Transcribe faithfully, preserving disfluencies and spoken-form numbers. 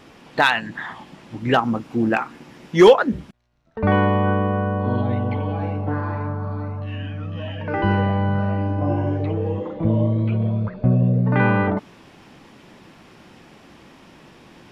Dan, huwag lang magkulang. Yun!